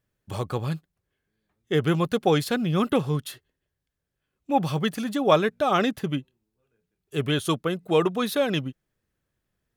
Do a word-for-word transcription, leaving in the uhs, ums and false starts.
ଭଗବାନ! ଏବେ ମତେ ପଇସା ନିଅଣ୍ଟ ହଉଚି । ମୁଁ ଭାବିଥିଲି ଯେ ୱାଲେଟଟା ଆଣିଥିବି । ଏବେ ଏସବୁ ପାଇଁ କୁଆଡ଼ୁ ପଇସା ଆଣିବି?